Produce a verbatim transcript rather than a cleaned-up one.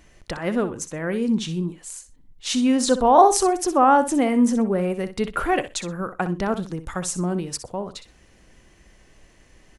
Diva was very ingenious. She used up all sorts of odds and ends in a way that did credit to her undoubtedly parsimonious quality.